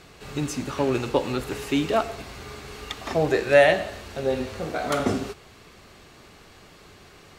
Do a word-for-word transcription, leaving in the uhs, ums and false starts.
into the hole in the bottom of the feeder, hold it there, and then come back around to the